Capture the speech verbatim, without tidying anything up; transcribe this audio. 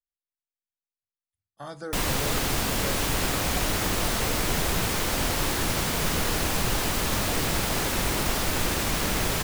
Other